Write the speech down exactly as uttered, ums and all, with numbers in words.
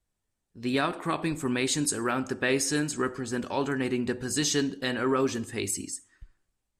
The outcropping formations around the basins represent alternating deposition and erosion phases.